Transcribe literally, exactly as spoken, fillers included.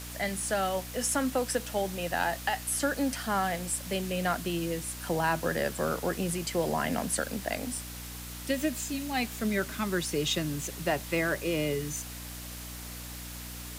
And so some folks have told me that at certain times they may not be as collaborative or, or easy to align on certain things. Does it seem like from your conversations that there is